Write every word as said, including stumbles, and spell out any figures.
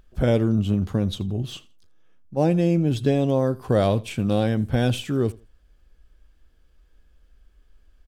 Patterns and Principles. My name is Dan R. Crouch, and I am pastor of